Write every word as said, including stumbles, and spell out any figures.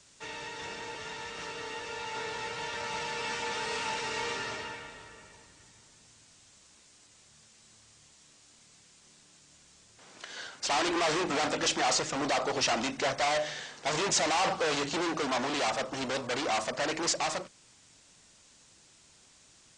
नाज़रीन, प्रोग्राम तर्कश में आसिफ महमूद आपको खुशामदीद कहता है। नाज़रीन, सैलाब यकीनन कोई मामूली आफत नहीं, बहुत बड़ी आफत है, लेकिन इस आफत